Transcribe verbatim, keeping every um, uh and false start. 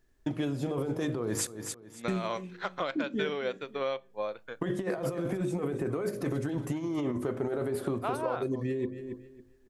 Olimpíadas de noventa e dois. Não, não, essa, essa eu tô fora. Porque as Olimpíadas de noventa e dois, que teve o Dream Team, foi a primeira vez que o pessoal ah, da N B A...